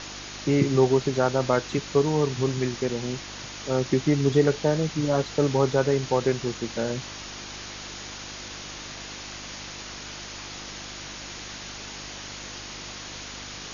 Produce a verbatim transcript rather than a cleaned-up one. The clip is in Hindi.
कि लोगों से ज़्यादा बातचीत करूं और घुल मिल के रहूं। अ, क्योंकि मुझे लगता है ना कि ये आजकल बहुत ज़्यादा इम्पोर्टेंट हो चुका है।